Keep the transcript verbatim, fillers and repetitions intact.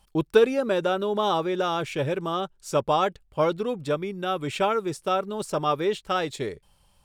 ઉત્તરીય મેદાનોમાં આવેલા આ શહેરમાં સપાટ, ફળદ્રુપ જમીનના વિશાળ વિસ્તારનો સમાવેશ થાય છે.